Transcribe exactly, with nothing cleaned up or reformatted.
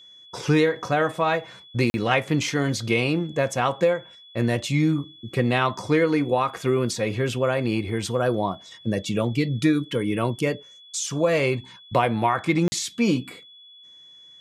clear, clarify the life insurance game that's out there, and that you can now clearly walk through and say, here's what I need, here's what I want, and that you don't get duped or you don't get swayed by marketing speak